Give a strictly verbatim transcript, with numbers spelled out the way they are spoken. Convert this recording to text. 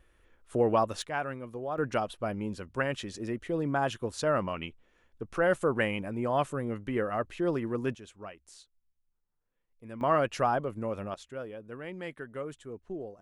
For while the scattering of the water drops by means of branches is a purely magical ceremony, the prayer for rain and the offering of beer are purely religious rites. In the Mara tribe of northern Australia, the rainmaker goes to a pool